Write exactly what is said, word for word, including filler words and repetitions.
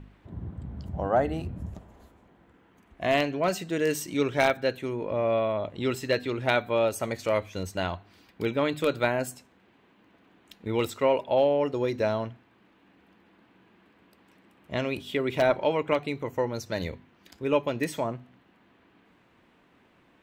Alrighty. And once you do this, you'll have that you uh, you'll see that you'll have uh, some extra options now. We'll go into advanced. We will scroll all the way down, and we here we have overclocking performance menu. We'll open this one,